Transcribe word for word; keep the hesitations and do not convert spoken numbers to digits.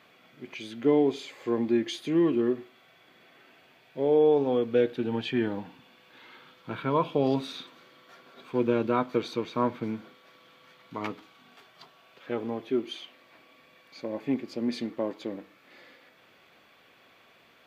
which is goes from the extruder all the way back to the material. I have a holes for the adapters or something, but have no tubes, so I think it's a missing part. So